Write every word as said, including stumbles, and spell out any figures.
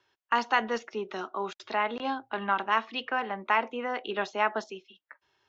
Ha estat descrita a Austràlia, el nord d'Àfrica, l'Antàrtida i l'Oceà Pacífic.